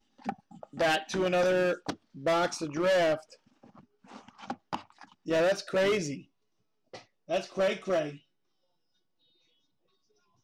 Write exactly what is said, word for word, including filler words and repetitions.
back to another box of draft. Yeah, that's crazy. That's cray cray.